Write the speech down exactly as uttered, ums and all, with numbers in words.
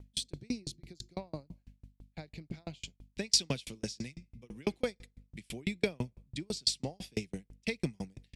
to be is because God had compassion. Thanks so much for listening. But real quick, before you go, do us a small favor. Take a moment